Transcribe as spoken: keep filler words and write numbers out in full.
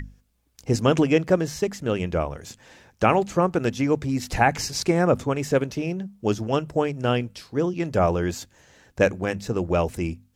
His monthly income is six million dollars. Donald Trump and the G O P's tax scam of twenty seventeen was one point nine trillion dollars that went to the wealthy